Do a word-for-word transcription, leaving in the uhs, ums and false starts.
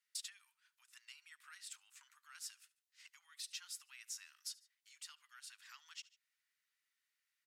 too, with the Name Your Price tool from Progressive. It works just the way it sounds. You tell Progressive how much...